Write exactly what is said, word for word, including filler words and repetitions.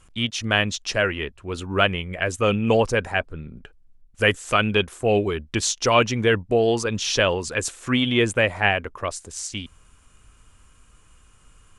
Each man's chariot was running as though naught had happened. They thundered forward, discharging their balls and shells as freely as they had across the sea.